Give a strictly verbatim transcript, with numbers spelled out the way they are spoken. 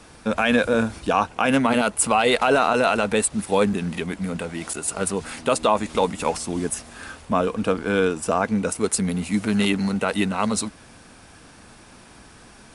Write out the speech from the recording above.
Eine, äh, ja, eine meiner zwei aller, aller, allerbesten Freundinnen, die da mit mir unterwegs ist. Also das darf ich, glaube ich, auch so jetzt mal unter, äh, sagen. Das wird sie mir nicht übel nehmen. Und da ihr Name so